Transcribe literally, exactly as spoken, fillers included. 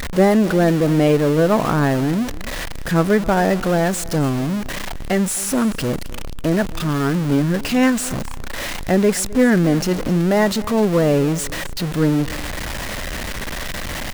Then Glenda made a little island covered by a glass dome and sunk it in a pond near her castle, and experimented in magical ways to bring